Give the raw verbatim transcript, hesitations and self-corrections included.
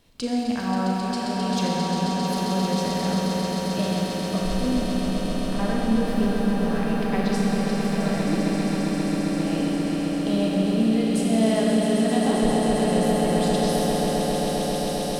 During our fertility journey several years ago in Oklahoma, I remember feeling like I just needed to feel it. And you needed to live in a bubble because there's just